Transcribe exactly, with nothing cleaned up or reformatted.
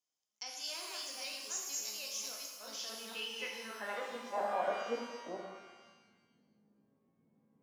At the end of the day, it's still an individual social